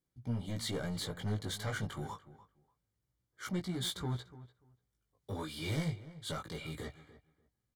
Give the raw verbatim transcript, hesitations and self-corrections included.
hielt sie ein zerknülltes Taschentuch. »Schmidti ist tot.« »Oh je«, sagte Hegel.